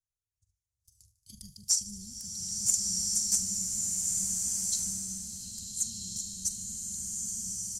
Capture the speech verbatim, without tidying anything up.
Это тот сигнал, который высылается в снова.